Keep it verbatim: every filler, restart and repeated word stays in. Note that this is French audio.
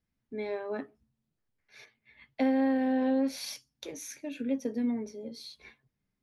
Mais heu, ouais. Heu, qu'est-ce que je voulais te demander?